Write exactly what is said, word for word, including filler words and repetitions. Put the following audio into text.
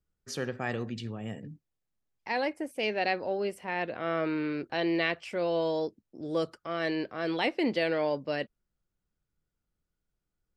certified O B G Y N? I like to say that I've always had um, a natural look on on life in general, but